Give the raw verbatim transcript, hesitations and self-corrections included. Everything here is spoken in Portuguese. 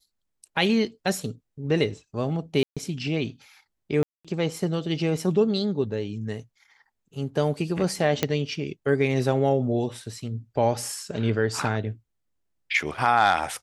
Aí, assim, beleza, vamos ter esse dia aí. Eu vi que vai ser no outro dia, vai ser o domingo daí, né? Então, o que que você acha da gente organizar um almoço, assim, pós-aniversário? Churrasco.